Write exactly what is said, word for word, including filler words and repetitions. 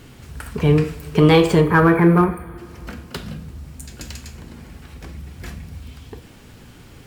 Okay, connect to the power cable.